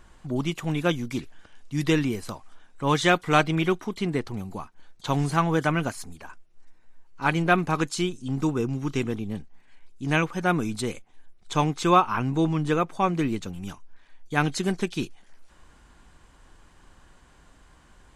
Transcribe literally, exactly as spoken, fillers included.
모디 총리가 육 일 뉴델리에서 러시아 블라디미르 푸틴 대통령과 정상회담을 갖습니다. 아린담 바그치 인도 외무부 대변인은 이날 회담 의제에 정치와 안보 문제가 포함될 예정이며 양측은 특히